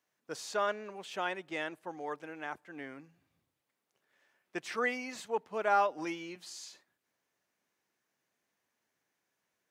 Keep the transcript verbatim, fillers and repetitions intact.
The sun will shine again for more than an afternoon. The trees will put out leaves.